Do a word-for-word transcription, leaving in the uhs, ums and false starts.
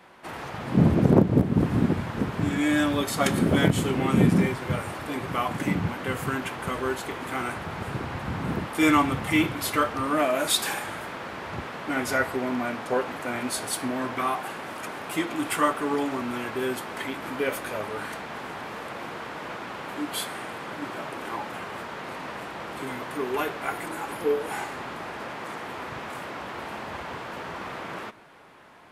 And it looks like eventually one of these days I got to think about painting my differential cover. It's getting kind of thin on the paint and starting to rust. Not exactly one of my important things. It's more about keeping the truck a-rolling than it is painting the diff cover. Oops, leave that one out. So I'm going to put a light back in that hole.